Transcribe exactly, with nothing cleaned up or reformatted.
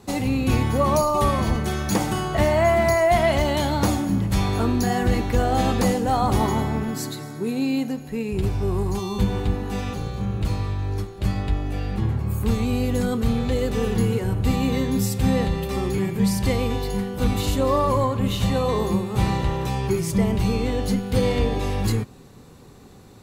And America belongs to we the people. Freedom and liberty are being stripped from every state, from shore to shore. We stand here today